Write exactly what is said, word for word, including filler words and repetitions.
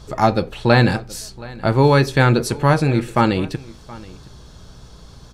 other planets, I've always found it surprisingly funny to